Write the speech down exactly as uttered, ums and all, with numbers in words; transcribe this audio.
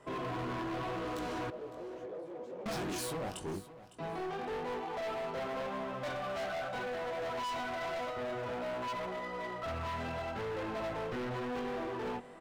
Ils sont entre eux.